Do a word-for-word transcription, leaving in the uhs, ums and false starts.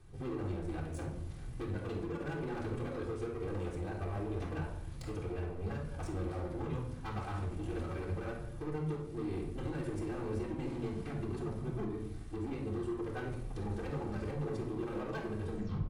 Fui a una universidad quizá, desde la colectura de Argentina hace mucho caso de ser porque la universidad estaba ahí en temporada. Esto que la comunidad ha sido elevado matrimonio, han bajado instituciones a la temporada. Por lo tanto, eh, no tiene la felicidad de la universidad y me encanta, por eso no me vuelve. Yo fui en todo su propietario, demostrando con una creencia, como si tuviera la verdad, y me